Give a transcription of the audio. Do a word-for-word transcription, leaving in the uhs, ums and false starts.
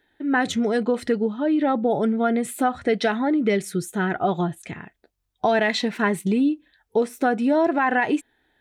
مجموعه گفتگوهایی را با عنوان ساخت جهانی دلسوزتر آغاز کرد. آرش فضلی، استادیار و رئیس